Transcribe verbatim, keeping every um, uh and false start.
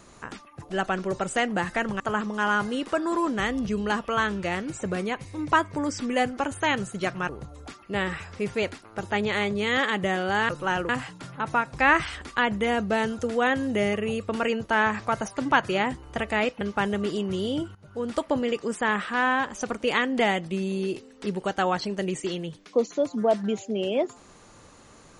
delapan puluh persen bahkan telah mengalami penurunan jumlah pelanggan sebanyak empat puluh sembilan persen sejak Maret. Nah, Vivit, pertanyaannya adalah lalu apakah ada bantuan dari pemerintah kota setempat ya terkait dengan pandemi ini untuk pemilik usaha seperti Anda di ibu kota Washington D C ini? Khusus buat bisnis,